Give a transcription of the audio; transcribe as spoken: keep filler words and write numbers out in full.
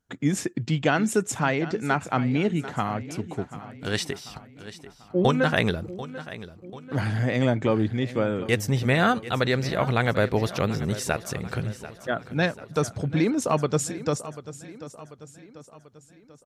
ist, die ganze Zeit nach Amerika zu gucken. Richtig, richtig. Und nach England. Und nach England. Und nach England glaube ich nicht, weil... Jetzt nicht mehr, aber die haben sich auch lange bei Boris Johnson nicht satt sehen können. Ja, ne, das Problem ist aber, dass... dass, dass, dass, dass, dass, dass